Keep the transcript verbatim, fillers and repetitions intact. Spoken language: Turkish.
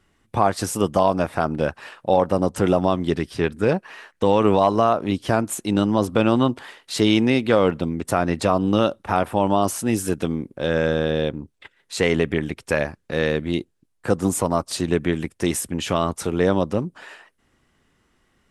parçası da Down F M'de. Oradan hatırlamam gerekirdi. Doğru valla Weekend inanılmaz. Ben onun şeyini gördüm. Bir tane canlı performansını izledim. Ee, şeyle birlikte. Ee, bir kadın sanatçıyla birlikte ismini şu an hatırlayamadım.